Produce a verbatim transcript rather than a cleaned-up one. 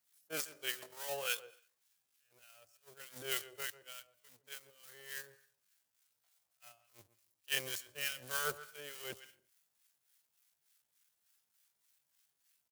physically roll it. And uh, so we're going to do a quick, uh, quick demo here. Um, again, just stand it vertically, which